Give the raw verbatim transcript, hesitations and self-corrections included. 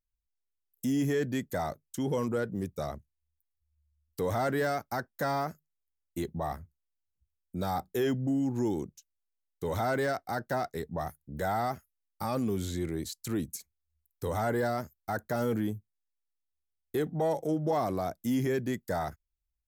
ihe dịka two hundred mita, tụgharịa aka ịkpa na Egbu Road, tụgharịa aka ịkpa gaa Anuziri Street, tụgharịa aka nri. Ịkpọ ụgbọala ihe dịka